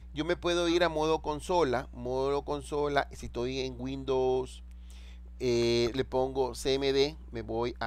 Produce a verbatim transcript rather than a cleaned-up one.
yo me puedo ir a modo consola, modo consola, si estoy en Windows, eh, le pongo C M D, me voy a